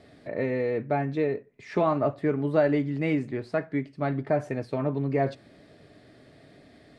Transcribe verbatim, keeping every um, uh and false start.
Ee, bence şu an atıyorum uzayla ilgili ne izliyorsak büyük ihtimal birkaç sene sonra bunu gerçek